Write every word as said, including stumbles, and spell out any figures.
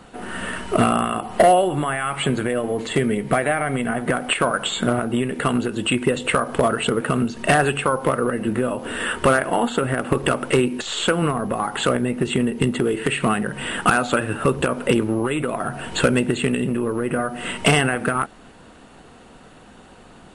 uh, all of my options available to me. By that I mean I've got charts. Uh, the unit comes as a G P S chart plotter, so it comes as a chart plotter ready to go. But I also have hooked up a sonar box, so I make this unit into a fish finder. I also have hooked up a radar, so I make this unit into a radar, and I've got